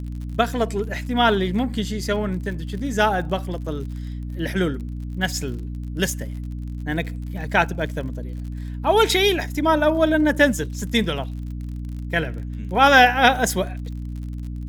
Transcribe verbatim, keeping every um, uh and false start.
بخلط الاحتمال اللي ممكن شيء يسوون نينتندو كذي زائد بخلط الحلول نفس اللستة يعني. أنا كاتب أكثر من طريقة. أول شيء الاحتمال الأول أنه تنزل ستين دولار كلعبة، وهذا أسوأ